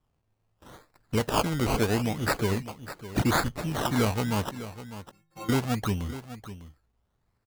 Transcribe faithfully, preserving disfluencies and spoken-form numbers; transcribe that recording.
L'action de ce roman historique se situe sous la Romantique florentine.